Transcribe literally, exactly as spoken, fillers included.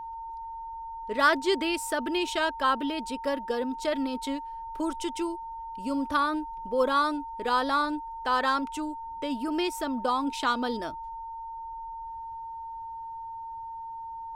राज्य दे सभनें शा काबले जिकर गर्म झरनें च फुरचचू, युमथांग, बोरांग, रालांग, ताराम चू ते युमे समडौंग शामल न।